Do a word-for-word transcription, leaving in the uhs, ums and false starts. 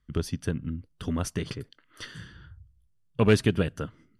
übersitzenden Thomas Dechel. Aber es geht weiter.